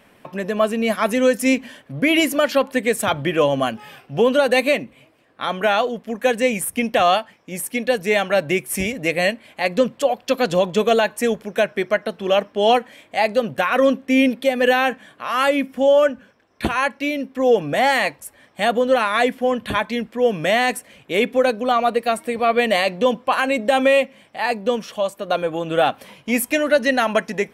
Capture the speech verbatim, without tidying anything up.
আপনাদের মাঝে নিয়ে হাজির হয়েছি বিডি স্মার্ট শপ থেকে সাব্বির রহমান। বন্ধুরা দেখেন, আমরা উপরকার যে স্ক্রিনটা স্ক্রিনটা যে আমরা দেখছি, দেখেন একদম চকচকা ঝকঝকা লাগছে। উপরকার পেপারটা তোলার পর একদম দারুণ তিন ক্যামেরার আইফোন থার্টিন প্রো ম্যাক্স। হ্যাঁ বন্ধুরা, আইফোন থার্টিন প্রো ম্যাক্স এই প্রোডাক্টগুলো আমাদের কাছ থেকে পাবেন একদম পানির দামে, একদম সস্তা দামে। বন্ধুরা স্ক্রিনে ওটা যে নাম্বারটি দেখ